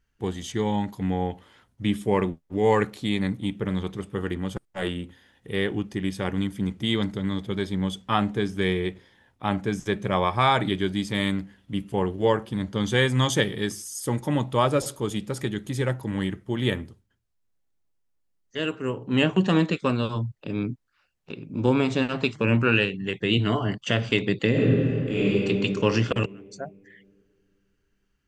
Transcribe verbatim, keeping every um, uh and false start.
posición, como before working, y, pero nosotros preferimos ahí eh, utilizar un infinitivo, entonces nosotros decimos antes de, antes de trabajar y ellos dicen before working, entonces no sé, es, son como todas las cositas que yo quisiera como ir puliendo. Claro, pero mira, justamente cuando em, eh, vos mencionaste que, por ejemplo, le, le pedís, ¿no? al chat G P T eh, que te corrija alguna cosa.